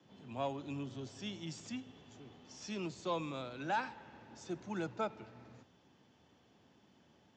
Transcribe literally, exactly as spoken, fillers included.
Moi, nous aussi, ici, si nous sommes là, c'est pour le peuple.